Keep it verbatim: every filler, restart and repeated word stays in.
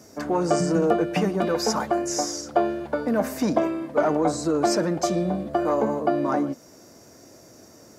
It was uh, a period of silence and of fear. I was uh, seventeen. Uh, my